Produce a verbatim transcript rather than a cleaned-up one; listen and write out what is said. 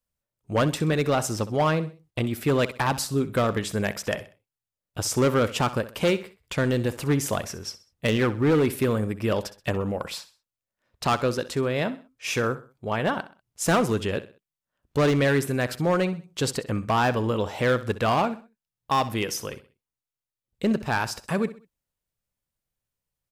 One too many glasses of wine, and you feel like absolute garbage the next day. A sliver of chocolate cake turned into three slices, and you're really feeling the guilt and remorse. Tacos at two a.m.? Sure, why not? Sounds legit. Bloody Marys the next morning just to imbibe a little hair of the dog? Obviously. In the past, I would